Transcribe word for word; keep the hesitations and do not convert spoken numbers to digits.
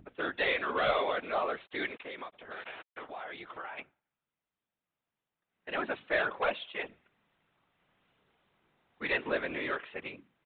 The third day in a row, another student came up to her and asked her, "Why are you crying?" And it was a fair question. We didn't live in New York City.